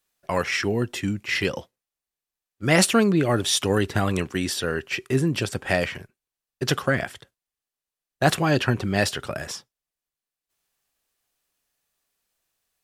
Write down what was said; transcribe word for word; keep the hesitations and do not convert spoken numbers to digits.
are sure to chill. Mastering the art of storytelling and research isn't just a passion, it's a craft. That's why I turned to Masterclass.